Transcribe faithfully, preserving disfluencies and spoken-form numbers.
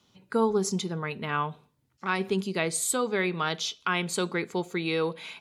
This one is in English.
Go listen to them right now. I thank you guys so very much. I'm so grateful for you.